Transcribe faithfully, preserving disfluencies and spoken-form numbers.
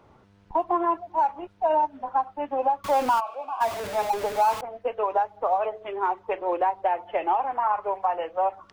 خب همه تبریک دارم به خاطر دولت مردم عزیزمون. دولت که دولت شعارش این هست که دولت در کنار مردم و لذا